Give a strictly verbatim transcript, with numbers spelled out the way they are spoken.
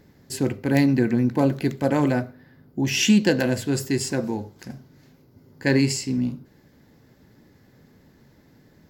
sorprenderlo in qualche parola uscita dalla sua stessa bocca. Carissimi,